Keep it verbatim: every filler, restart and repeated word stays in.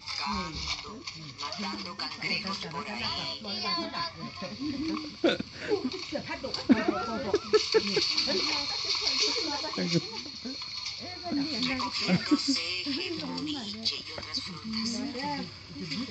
matando cangrejos por ahí. Recogiendo ceje, moniche y otras frutas.